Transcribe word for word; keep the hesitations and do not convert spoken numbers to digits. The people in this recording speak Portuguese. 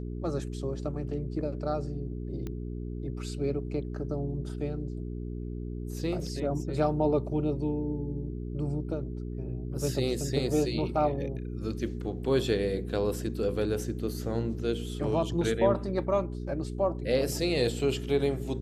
mas as pessoas também têm que ir atrás e, e, e perceber o que é que cada um defende. Sim, ah, sim, já, sim. já é uma lacuna do, do votante, que noventa por cento sim, sim, das vezes sim. não estava... É, do tipo, pois é aquela situ... a velha situação das pessoas. Eu voto no quererem... Sporting e pronto, é no Sporting. É sim, é as pessoas quererem votar